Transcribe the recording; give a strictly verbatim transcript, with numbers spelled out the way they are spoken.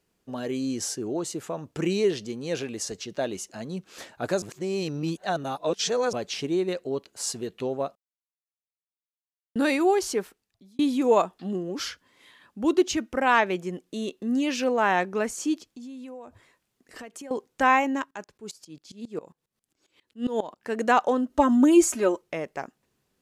Марии с Иосифом, прежде нежели сочетались они, оказывается, она отшела в чреве от святого. Но Иосиф, ее муж, будучи праведен и не желая огласить ее, хотел тайно отпустить ее. Но когда он помыслил это,